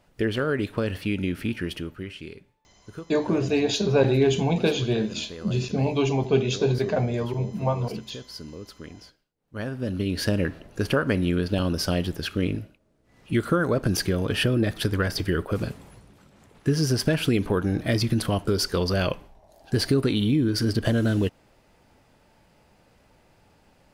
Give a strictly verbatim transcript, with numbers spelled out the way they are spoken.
There's already quite a few new features to appreciate. Eu cruzei estas areias muitas vezes, disse um dos motoristas de camelo uma noite. Rather than being centered, the start menu is now on the sides of the screen. Your current weapon skill is shown next to the rest of your equipment. This is especially important as you can swap those skills out. The skill that you use is dependent on which